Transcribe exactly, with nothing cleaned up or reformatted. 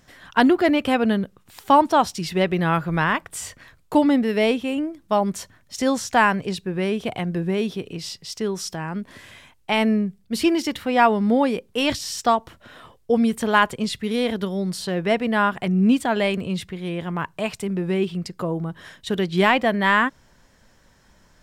Anouk en ik hebben een fantastisch webinar gemaakt. Kom in beweging, want stilstaan is bewegen en bewegen is stilstaan. En misschien is dit voor jou een mooie eerste stap om je te laten inspireren door ons webinar. En niet alleen inspireren, maar echt in beweging te komen. Zodat jij daarna